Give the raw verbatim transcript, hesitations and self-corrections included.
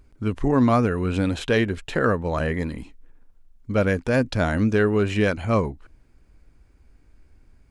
The poor mother was in a state of terrible agony, but at that time there was yet hope.